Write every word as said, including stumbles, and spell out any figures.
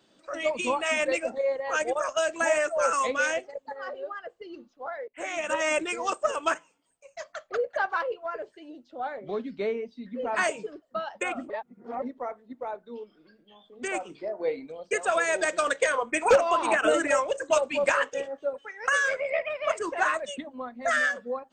Cream eating ass nigga. Man, get your ugly ass on, man. He want to see you twerk. Head ass nigga, what's up, man? He's talking about he want to see you twerk. Boy, you gay and shit. You probably, hey, Dickie. He probably, he probably do, you know what I'm saying? That way, you know what I'm saying? Get your ass back on the camera, bitch. What the fuck you got a hoodie on? What you supposed to be got? What you got?